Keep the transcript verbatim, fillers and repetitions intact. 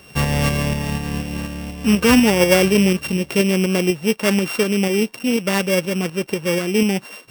Mgomo wa walimu nchini Kenya umemalizika mwishoni mwa wiki baada ya vyama vyote vya walimu